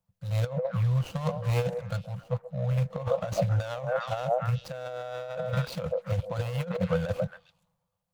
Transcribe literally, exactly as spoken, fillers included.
Yo, yo uso de recursos públicos asignados a dicha dirección. Es por ello que con la